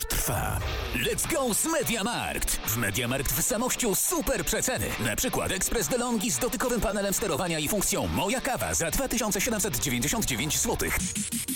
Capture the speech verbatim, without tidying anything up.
Trwa. Let's go z MediaMarkt! W MediaMarkt w Zamościu super przeceny. Na przykład ekspres DeLonghi z dotykowym panelem sterowania i funkcją Moja kawa za dwa tysiące siedemset dziewięćdziesiąt dziewięć złotych.